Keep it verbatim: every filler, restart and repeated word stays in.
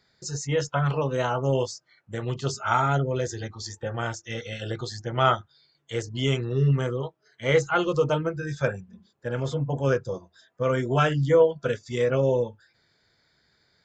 Entonces sí están rodeados de muchos árboles, el ecosistema, es- eh, eh, el ecosistema es bien húmedo, es algo totalmente diferente. Tenemos un poco de todo, pero igual yo prefiero